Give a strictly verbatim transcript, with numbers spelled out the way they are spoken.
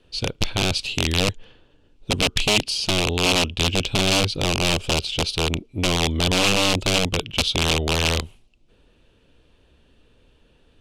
set past here. The repeats sound a little digitized. I don't know if that's just a normal memory thing, but just so you're aware of